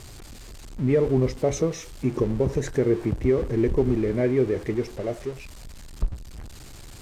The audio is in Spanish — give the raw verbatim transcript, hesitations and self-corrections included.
Vi algunos pasos y con voces que repitió el eco milenario de aquellos palacios